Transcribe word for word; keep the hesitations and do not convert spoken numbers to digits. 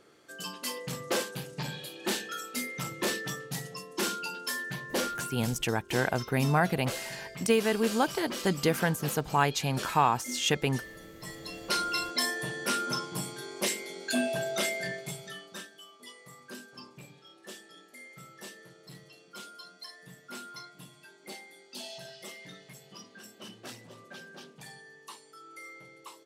C N's Director of Grain Marketing. David, we've looked at the difference in supply chain costs shipping.